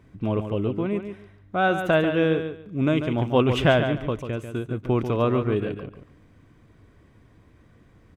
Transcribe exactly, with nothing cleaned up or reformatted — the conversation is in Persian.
ما رو فالو کنید و از طریق اونایی که ما فالو کردیم پادکست پرتغال رو پیدا کنید.